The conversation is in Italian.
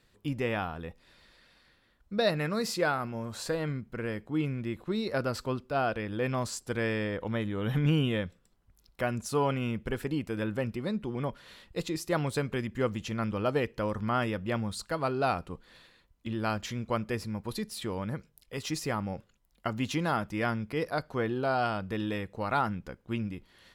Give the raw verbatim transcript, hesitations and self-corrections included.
ideale. Bene, noi siamo sempre quindi qui ad ascoltare le nostre, o meglio le mie, canzoni preferite del venti ventuno e ci stiamo sempre di più avvicinando alla vetta. Ormai abbiamo scavallato la cinquantesima posizione e ci siamo avvicinati anche a quella delle quaranta, quindi